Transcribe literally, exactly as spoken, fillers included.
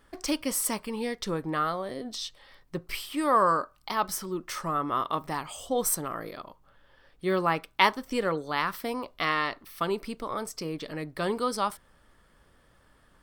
Take a second here to acknowledge the pure, absolute trauma of that whole scenario. You're like at the theater laughing at funny people on stage and a gun goes off.